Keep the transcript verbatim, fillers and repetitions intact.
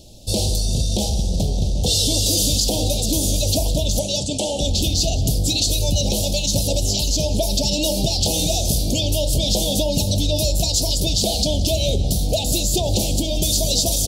Du kriegst nicht gut, dass du mit der Kocht und ich vor dir auf den Boden krieche. Zieh die Schwingung in den Hand, wenn ich das, damit ich endlich irgendwann keine Luft mehr kriege. Benutz mich nur so lange wie du willst, dann schmeiß mich weg und geh. Es ist okay für mich, weil ich weiß,